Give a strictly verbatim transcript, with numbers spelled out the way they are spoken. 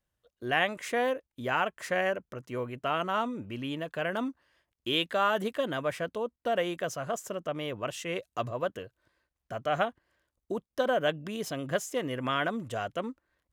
ल्याङ्कशायर् Yorkshire प्रतियोगितानां विलीनीकरणम् एकाधिकनवशतोत्तरैकसहस्रतमे वर्षे अभवत्, ततः उत्तररग्बीसङ्घस्य निर्माणं जातम्,